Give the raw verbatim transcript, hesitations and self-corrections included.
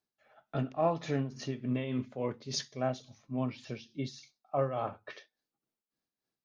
An alternative name for this class of monsters is Arachd.